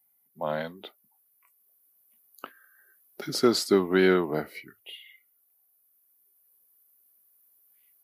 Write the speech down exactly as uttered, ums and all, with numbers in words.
mind. This is the real refuge.